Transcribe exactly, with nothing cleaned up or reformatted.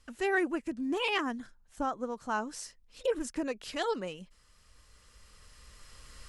A very wicked man, thought Little Klaus. He was going to kill me.